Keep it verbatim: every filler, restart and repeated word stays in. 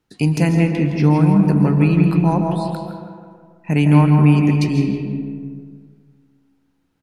intended to join the Marine Corps had he not made the team.